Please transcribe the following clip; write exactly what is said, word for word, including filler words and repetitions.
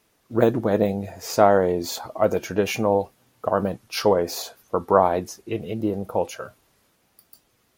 Red wedding saris are the traditional garment choice for brides in Indian culture.